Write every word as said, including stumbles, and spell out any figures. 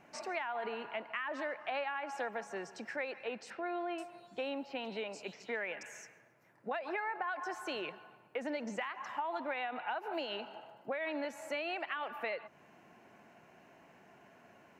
mixed reality and Azure A I services to create a truly game-changing experience. What you're about to see is an exact hologram of me wearing the same outfit